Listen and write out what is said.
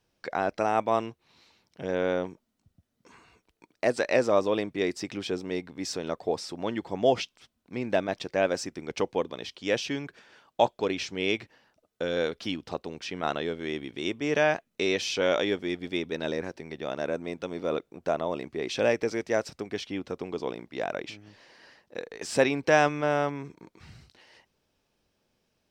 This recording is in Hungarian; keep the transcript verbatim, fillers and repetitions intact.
általában. Ez, ez az olimpiai ciklus, ez még viszonylag hosszú. Mondjuk, ha most minden meccset elveszítünk a csoportban és kiesünk, akkor is még kijuthatunk simán a jövő évi vé bére, és a jövő évi vé bén elérhetünk egy olyan eredményt, amivel utána olimpiai selejtezőt játszhatunk, és kijuthatunk az olimpiára is. Mm. Szerintem